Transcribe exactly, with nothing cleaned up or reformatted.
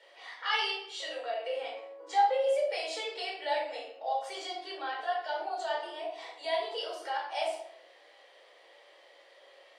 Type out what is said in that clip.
आइए शुरू करते हैं। जब भी किसी पेशेंट के ब्लड में ऑक्सीजन की मात्रा कम हो जाती है, यानी कि उसका एस